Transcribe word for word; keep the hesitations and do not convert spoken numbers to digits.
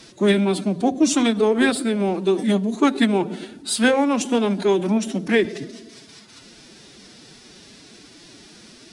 kojima smo pokušali da objasnimo da i obuhvatimo sve ono što nam kao društvo preti.